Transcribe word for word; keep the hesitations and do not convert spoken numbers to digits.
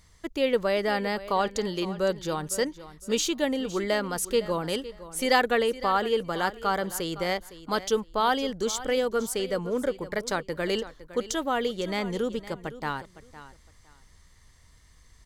இருபத்தேழு வயதான Galton லிண்ட்பர்க் Johnson, மிஷிகனில் உள்ள மஸ்கெகோனில் சிறார்களை பாலியல் பலாத்காரம் செய்த மற்றும் பாலியல் துஷ்பிரயோகம் செய்த மூன்று குற்றச்சாட்டுகளில் குற்றவாளி என நிரூபிக்கப்பட்டார்.